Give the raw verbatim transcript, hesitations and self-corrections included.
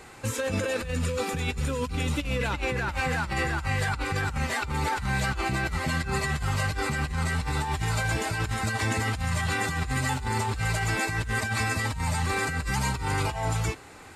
Sempre vento fritto che tira, tira, tira, tira, tira, tira.